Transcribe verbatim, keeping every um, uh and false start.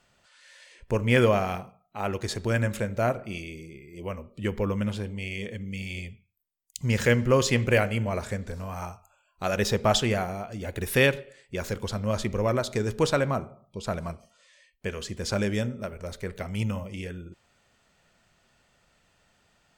por miedo a, a lo que se pueden enfrentar y, y bueno, yo por lo menos en mi, en mi, mi ejemplo siempre animo a la gente, ¿no? a, a dar ese paso y a, y a crecer y a hacer cosas nuevas y probarlas, que después sale mal, pues sale mal. Pero si te sale bien, la verdad es que el camino y el